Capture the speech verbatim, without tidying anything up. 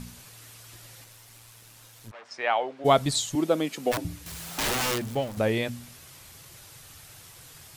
Vai ser algo absurdamente bom. E, bom, daí